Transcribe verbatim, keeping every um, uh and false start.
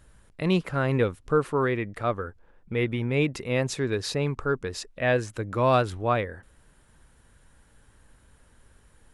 Any kind of perforated cover may be made to answer the same purpose as the gauze wire.